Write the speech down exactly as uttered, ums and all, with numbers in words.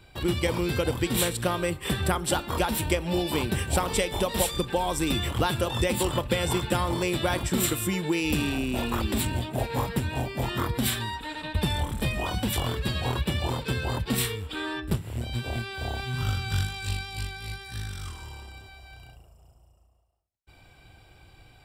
We get moving cause the big man's coming. Time's up, got to get moving. Sound checked up, up the ballsy. Blast up, there goes my bandsies down lane right through the freeway.